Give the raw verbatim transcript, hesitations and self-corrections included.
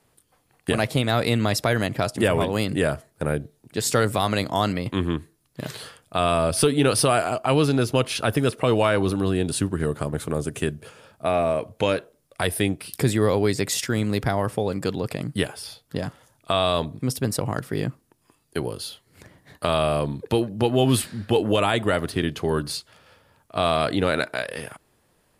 yeah. when I came out in my Spider-Man costume yeah, for Halloween. Yeah, and I just started vomiting on me. Mm-hmm. Yeah. Uh, so, you know, so I, I wasn't as much, I think that's probably why I wasn't really into superhero comics when I was a kid. Uh, but I think... Because you were always extremely powerful and good looking. Yes. Yeah. Um, it must have been so hard for you. It was. Um, but, but what was, but what I gravitated towards, uh, you know, and I,